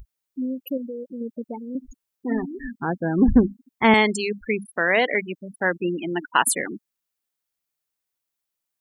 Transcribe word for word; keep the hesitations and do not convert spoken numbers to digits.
You can do it in your pajamas. Awesome. And do you prefer it, or do you prefer being in the classroom?